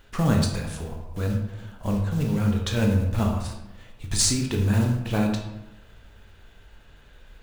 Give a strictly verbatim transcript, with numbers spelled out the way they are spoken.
Surprised, therefore, when, on coming round a turn in the path, he perceived a man clad